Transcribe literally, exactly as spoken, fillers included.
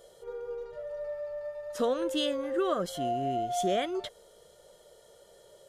从今若许闲。